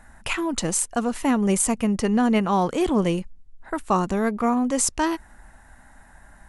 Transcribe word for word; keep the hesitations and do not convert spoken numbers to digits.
Countess of a family second to none in all Italy, her father a Grand d'Espagne.